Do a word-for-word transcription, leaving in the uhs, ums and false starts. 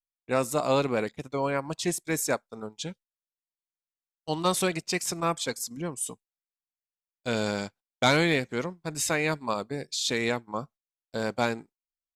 Biraz daha ağır bir hareket. Hadi oynanma chest press yaptın önce. Ondan sonra gideceksin ne yapacaksın biliyor musun? Ee, Ben öyle yapıyorum. Hadi sen yapma abi. Şey yapma. Ee, ben